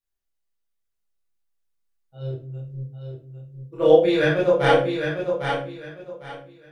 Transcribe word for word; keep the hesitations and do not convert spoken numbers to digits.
เออคุณโอ๊คมีไหมประสบการณ์มีไหมประสบการณ์มีไหมประสบการณ์มีไหม